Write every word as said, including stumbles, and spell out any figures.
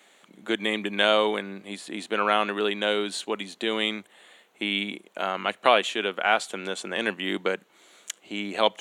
good name to know, and he's he's been around and really knows what he's doing. He, um, I probably should have asked him this in the interview, but he helped